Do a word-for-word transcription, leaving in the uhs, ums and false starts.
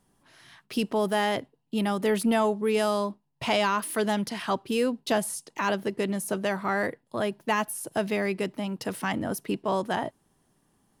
people that, you know, there's no real payoff for them to help you just out of the goodness of their heart. Like, that's a very good thing to find those people that